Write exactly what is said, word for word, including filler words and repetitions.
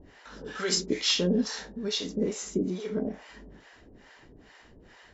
restriction, which is very silly, right?